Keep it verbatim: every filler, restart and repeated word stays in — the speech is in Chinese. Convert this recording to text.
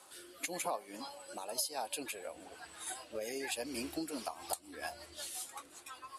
钟少云，马来西亚政治人物，为人民公正党党员。